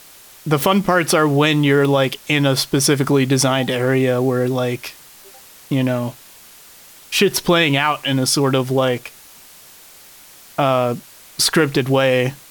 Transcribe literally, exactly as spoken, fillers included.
The fun parts are when you're, like, in a specifically designed area where, like, you know, shit's playing out in a sort of, like, uh, scripted way.